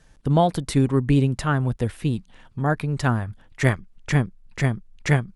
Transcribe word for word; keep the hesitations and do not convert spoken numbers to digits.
The multitude were beating time with their feet, marking time, tramp, tramp, tramp, tramp.